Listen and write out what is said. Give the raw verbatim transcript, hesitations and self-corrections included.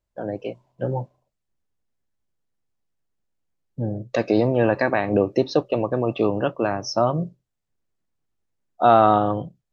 rồi này kia, đúng không? Ừ. Tại kiểu giống như là các bạn được tiếp xúc trong một cái môi trường rất là sớm. Ờ,